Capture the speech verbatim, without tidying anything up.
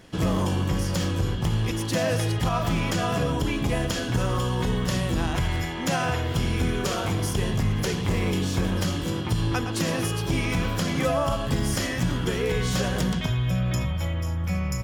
Don't. It's just coffee on a weekend alone, and I'm not here on extended vacation. I'm just here for your consideration.